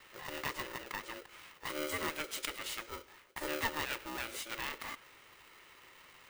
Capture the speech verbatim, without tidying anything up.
안전하게 지켜주시고 건강하게 보내주시기 바랍니다.